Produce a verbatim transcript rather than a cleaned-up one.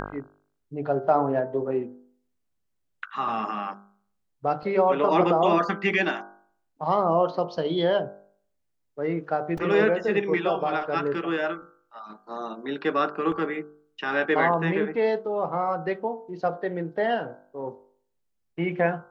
कि निकलता हूँ यार दुबई। हाँ हाँ। बाकी और चलो, सब और बताओ। बताओ, और सब ठीक है ना? हाँ और सब सही है। वही काफी दिन चलो हो यार, गए किसी थे दिन सोचा मिलो, बात कर मुलाकात लेते करो हैं। यार। हाँ हाँ, मिल के बात करो कभी, चाय वाय पे हाँ बैठते हैं मिल कभी। के तो हाँ देखो इस हफ्ते मिलते हैं तो ठीक है।